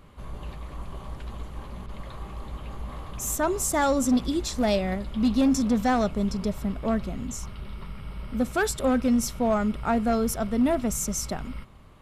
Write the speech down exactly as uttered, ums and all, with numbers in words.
Some cells in each layer begin to develop into different organs. The first organs formed are those of the nervous system,